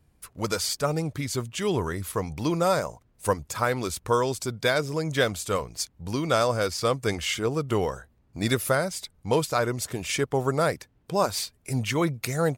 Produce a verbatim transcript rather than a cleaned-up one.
with a stunning piece of jewelry from Blue Nile. From timeless pearls to dazzling gemstones, Blue Nile has something she'll adore. Need it fast? Most items can ship overnight. Plus, enjoy guaranteed